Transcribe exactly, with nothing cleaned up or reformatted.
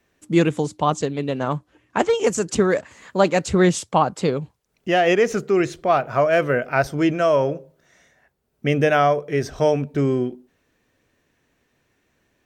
beautiful spots in Mindanao. I think it's a tour, like a tourist spot too. Yeah, it is a tourist spot. However, as we know, Mindanao is home to